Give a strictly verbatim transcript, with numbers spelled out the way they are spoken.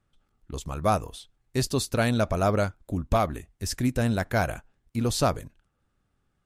Los malvados, estos traen la palabra culpable escrita en la cara, y lo saben.